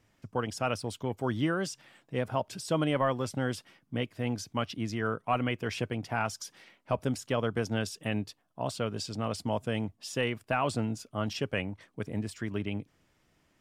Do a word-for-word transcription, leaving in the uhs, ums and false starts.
Supporting Side Hustle School for years. They have helped so many of our listeners make things much easier, automate their shipping tasks, help them scale their business, and also, this is not a small thing, save thousands on shipping with industry-leading